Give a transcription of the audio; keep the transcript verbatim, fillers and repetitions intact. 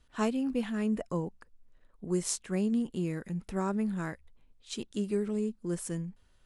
Hiding behind the oak, with straining ear and throbbing heart, she eagerly listened.